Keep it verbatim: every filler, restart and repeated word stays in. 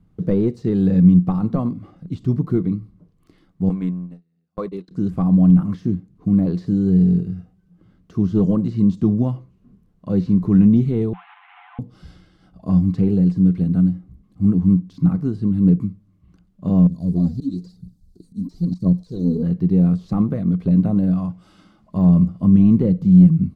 tilbage til min barndom i Stubbekøbing, hvor min højt elskede farmor Nancy, hun altid øh, tussede rundt i sine stuer og i sin kolonihave, og hun talte altid med planterne. Hun, hun snakkede simpelthen med dem, og, og var helt intenst optaget af det der samvær med planterne, og, og, og mente, at de,